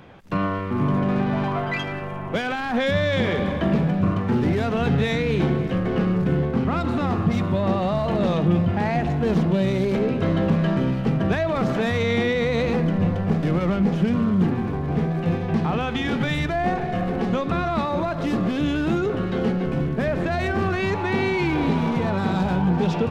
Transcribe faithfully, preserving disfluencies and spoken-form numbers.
Well, I heard the other day from some people who passed this way, they were saying you were untrue. I love you, baby, no matter what you do. They say you'll leave me, and I'm just a